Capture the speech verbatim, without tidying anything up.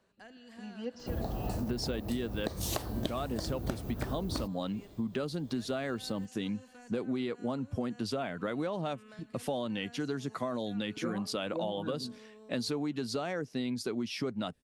This idea that God has helped us become someone who doesn't desire something that we at one point desired, right? We all have a fallen nature. There's a carnal nature inside all of us. And so we desire things that we should not